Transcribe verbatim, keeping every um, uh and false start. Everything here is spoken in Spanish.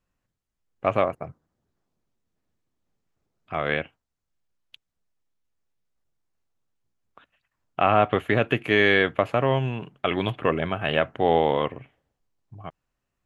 Pasa bastante. A ver. Ah, pues fíjate que pasaron algunos problemas allá por...